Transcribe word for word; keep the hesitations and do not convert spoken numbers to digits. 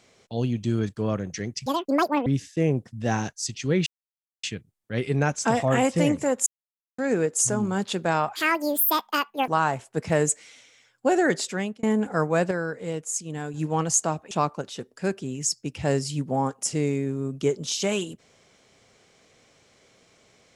all you do is go out and drink together, you might want to rethink that situation, right? And that's the I, hard I thing. I think that's true. It's so mm. much about how you set up your life, because whether it's drinking or whether it's, you know, you want to stop chocolate chip cookies because you want to get in shape,